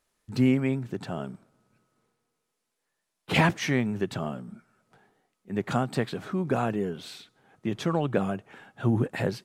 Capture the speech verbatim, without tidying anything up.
redeeming the time, capturing the time in the context of who God is, the eternal God who has